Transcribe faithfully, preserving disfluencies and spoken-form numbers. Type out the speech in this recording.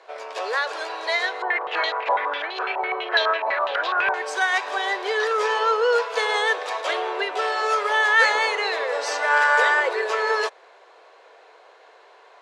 Well, I will never get the meaning of your words like when you wrote them, when we were writers, when we were